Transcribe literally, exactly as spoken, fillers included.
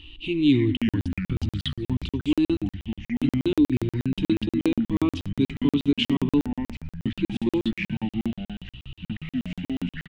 He knew it was the peasant's want of land, and no ill intent on their part that caused the trouble, but he thought,